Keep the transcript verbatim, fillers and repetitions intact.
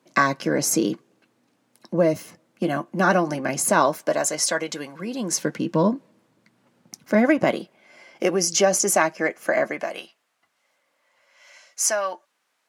accuracy with, you know, not only myself, but as I started doing readings for people, for everybody. It was just as accurate for everybody. So